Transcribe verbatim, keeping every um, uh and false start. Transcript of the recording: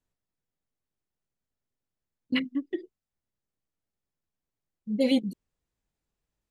Devi